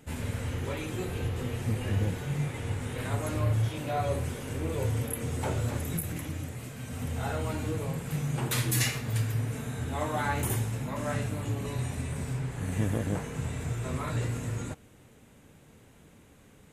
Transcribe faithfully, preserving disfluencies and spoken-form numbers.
What are you looking for? And I want no chingado duro. I don't want duro. No rice. No rice, no noodles. Tamales.